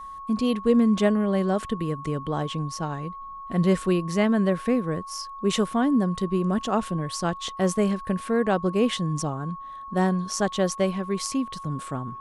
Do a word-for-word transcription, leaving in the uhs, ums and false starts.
Indeed, women generally love to be of the obliging side, and if we examine their favourites, we shall find them to be much oftener such as they have conferred obligations on than such as they have received them from.